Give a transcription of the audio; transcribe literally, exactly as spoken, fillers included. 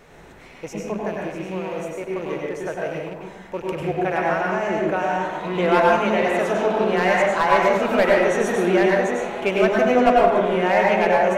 Es importantísimo este proyecto estratégico porque Bucaramanga Educada le va a generar estas oportunidades a esos diferentes estudiantes que no han tenido la oportunidad de llegar a